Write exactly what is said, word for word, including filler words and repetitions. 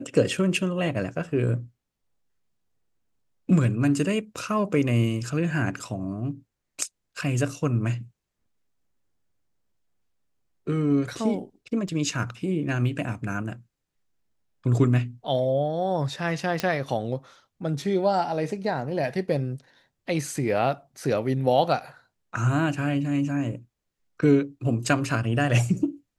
ที่เกิดช่วงช่วงแรกกันแหละก็คือเหมือนมันจะได้เข้าไปในคฤหาสน์ของใครสักคนไหมเออเข้าที่ที่มันจะมีฉากที่นามิไปอาบน้ำน่ะคุณคุณไหมอ๋อใช่ใช่ใช่ของมันชื่อว่าอะไรสักอย่างนี่แหละที่เป็นไอเสือเสือวินวอล์กอ่ะอ่าใช่ใช่ใช่คือผมจำฉากนี้ได้เลย